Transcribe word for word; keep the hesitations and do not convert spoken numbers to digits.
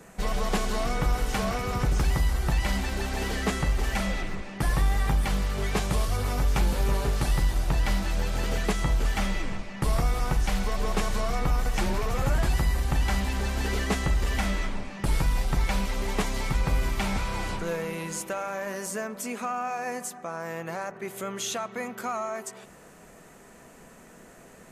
Glazed eyes, empty hearts, buying happy from shopping carts.